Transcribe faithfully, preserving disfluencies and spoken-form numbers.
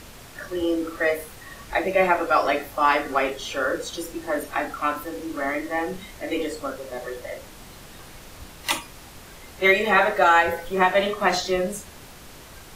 clean, crisp. I think I have about like five white shirts just because I'm constantly wearing them and they just work with everything. There you have it, guys. If you have any questions,